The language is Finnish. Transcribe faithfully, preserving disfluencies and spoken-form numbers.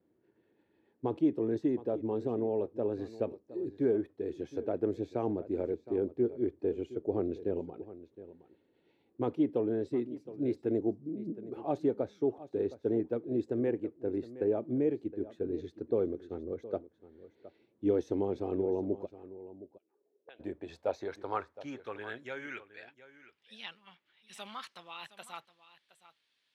Mä oon kiitollinen siitä, että mä oon saanut olla tällaisessa työyhteisössä tai tämmöisessä ammattiharjoittajan työyhteisössä kuin Hannes Delman. Mä oon kiitollinen niistä niin kuin asiakassuhteista, niitä, niistä merkittävistä ja merkityksellisistä toimeksiannoista, joissa mä oon saanut olla mukana. Tämän tyyppisistä asioista mä oon kiitollinen ja ylpeä. Hienoa. Ja se on mahtavaa, että sä oot